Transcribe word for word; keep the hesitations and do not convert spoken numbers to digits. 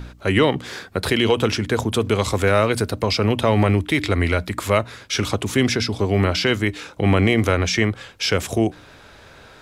היום נתחיל לראות על שלטי חוצות ברחבי הארץ את הפרשנות האומנותית למילה תקווה של חטופים ששוחררו מהשבי, אומנים ואנשים שהפכו